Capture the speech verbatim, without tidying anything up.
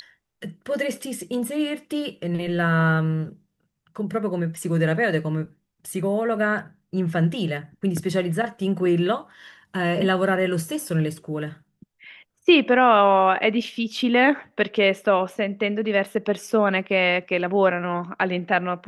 Potresti s- inserirti nella, mh, com- proprio come psicoterapeuta, e come psicologa infantile, quindi specializzarti in quello, eh, e lavorare lo stesso nelle scuole. Sì, però è difficile perché sto sentendo diverse persone che, che lavorano all'interno